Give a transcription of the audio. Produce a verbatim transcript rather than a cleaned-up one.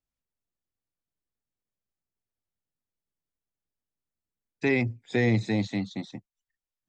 Sim, sim, sim, sim, sim, sim.